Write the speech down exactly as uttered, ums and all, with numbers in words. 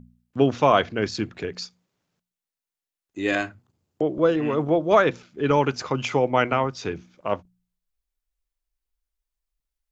Rule five, no super kicks. Yeah. What, wait, mm. what, what if, in order to control my narrative, I've